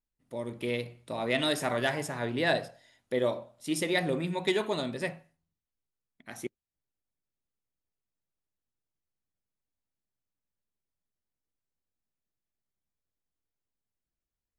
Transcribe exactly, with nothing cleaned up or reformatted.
porque todavía no desarrollas esas habilidades, pero sí serías lo mismo que yo cuando empecé. Así.